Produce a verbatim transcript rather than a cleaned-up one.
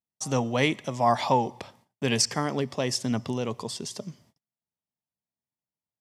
the weight of our hope that is currently placed in a political system.